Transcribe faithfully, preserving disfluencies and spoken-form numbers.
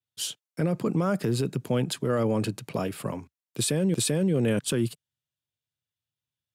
and I put markers at the points where I wanted to play from. The sound, the sound you're now, so you